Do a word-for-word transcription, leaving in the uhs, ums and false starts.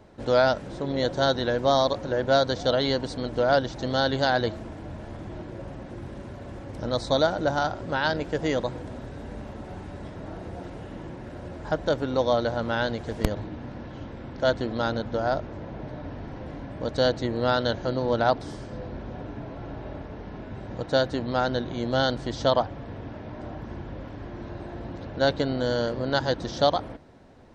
الدعاء سميت هذه العبارة العبادة الشرعية باسم الدعاء لاشتمالها عليه، أن الصلاة لها معاني كثيرة، حتى في اللغة لها معاني كثيرة، تأتي بمعنى الدعاء وتأتي بمعنى الحنو والعطف وتأتي بمعنى الإيمان في الشرع. لكن من ناحية الشرع